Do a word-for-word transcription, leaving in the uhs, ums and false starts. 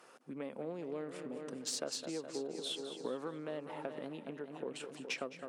We may only learn from it the necessity of rules wherever men have any intercourse with each other.